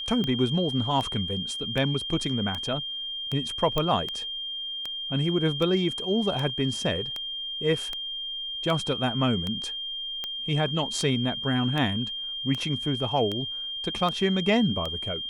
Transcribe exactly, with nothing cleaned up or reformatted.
Toby was more than half convinced that Ben was putting the matter in its proper light, and he would have believed all that had been said if, just at that moment, he had not seen that brown hand reaching through the hole to clutch him again by the coat.